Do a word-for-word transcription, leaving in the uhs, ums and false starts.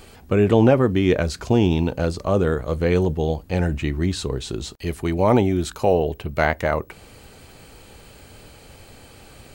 but it'll never be as clean as other available energy resources. If we want to use coal to back out